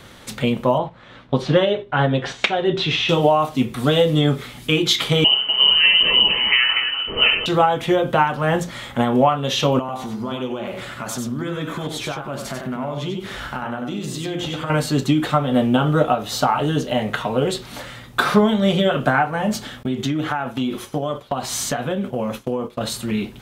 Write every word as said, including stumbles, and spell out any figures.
paintball. Well, today I'm excited to show off the brand new H K arrived here at Badlands, and I wanted to show it off right away. Uh, some really cool strapless technology. Uh, now these zero G harnesses do come in a number of sizes and colors. Currently here at Badlands, we do have the four plus seven or four plus three.